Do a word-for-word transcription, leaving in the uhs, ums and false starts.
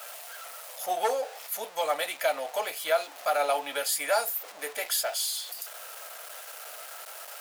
Jugó fútbol americano colegial para la Universidad de Texas.